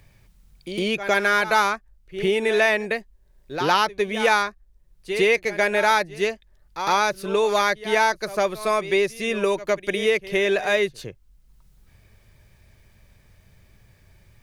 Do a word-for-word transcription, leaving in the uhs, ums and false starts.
ई Canada, Finland, Latvia, cheque गणराज्य आ स्लोवाकियाक सबसँ बेसी लोकप्रिय खेल अछि।